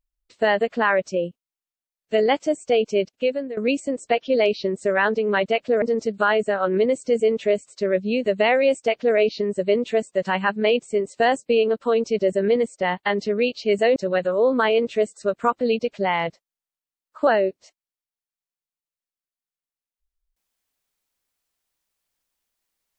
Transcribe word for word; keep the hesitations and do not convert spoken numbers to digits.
Further clarity. The letter stated, given the recent speculation surrounding my declarant advisor on ministers' interests to review the various declarations of interest that I have made since first being appointed as a minister, and to reach his own to whether all my interests were properly declared. Quote.